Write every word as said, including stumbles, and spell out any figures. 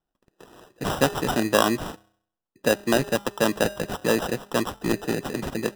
Except in the that make up the complex explosive contributed into the